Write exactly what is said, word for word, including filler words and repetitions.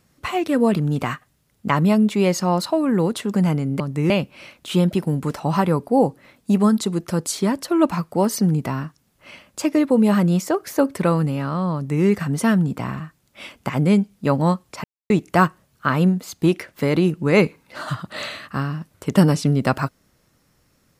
팔 개월입니다. 남양주에서 서울로 출근하는데 늘 지엠피 공부 더 하려고 이번 주부터 지하철로 바꾸었습니다. 책을 보며 하니 쏙쏙 들어오네요. 늘 감사합니다. 나는 영어 잘 수 있다. I'm speak very well. 아, 대단하십니다. 박...